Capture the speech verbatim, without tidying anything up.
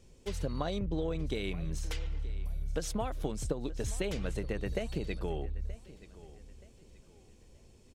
To mind-blowing games. But smartphones still look the same as they did a decade ago.